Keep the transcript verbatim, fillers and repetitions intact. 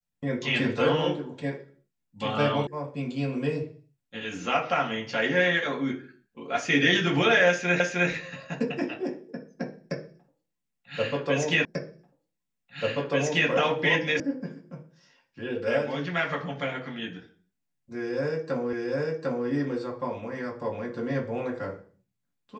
O quentão é bom, Quentão, o quentão é bom bom. com uma pinguinha no meio. Exatamente. Aí é, o- o- a cereja do bolo é essa, né? Essa, né? Dá pra Pra tomar uns, esquentar, dá pra pra tomar uns esquentar quatro o peito copos. nesse. É bom Verdade. demais pra acompanhar a comida. É, então, é, então, aí, mas a pamonha, a pamonha também é bom, né, cara?